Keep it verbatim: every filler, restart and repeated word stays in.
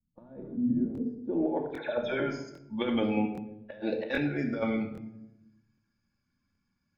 I used to look at those women and envy them